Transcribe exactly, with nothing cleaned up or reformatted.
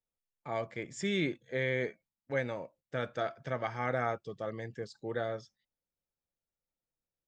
Ah, ok. Sí, eh, bueno, trata, trabajar a totalmente oscuras